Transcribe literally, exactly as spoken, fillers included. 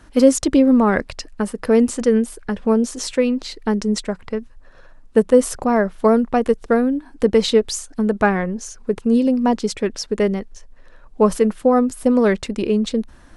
It is to be remarked, as a coincidence at once strange and instructive, that this square formed by the throne, the bishops, and the barons, with kneeling magistrates within it, was in form similar to the ancient